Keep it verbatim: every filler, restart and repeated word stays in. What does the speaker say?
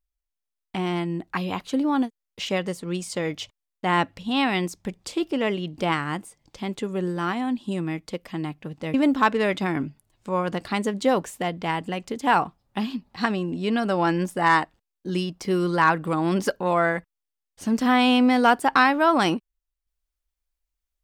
And I actually want to share this research that parents, particularly dads, tend to rely on humor to connect with their even popular term for the kinds of jokes that dads like to tell, right? I mean, you know the ones that lead to loud groans or sometimes lots of eye rolling.